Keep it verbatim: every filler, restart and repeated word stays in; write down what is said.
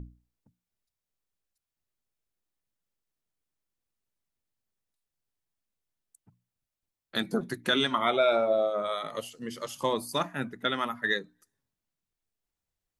انت بتتكلم على أش... مش اشخاص، صح؟ انت بتتكلم على حاجات.